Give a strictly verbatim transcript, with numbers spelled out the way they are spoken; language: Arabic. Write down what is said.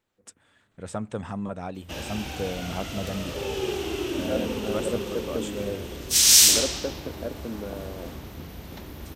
رسمت محمد علي، رسمت مهاتما جاندي. آه، كنت انا برسم جربت برضه ارسم جربت ارسم ارسم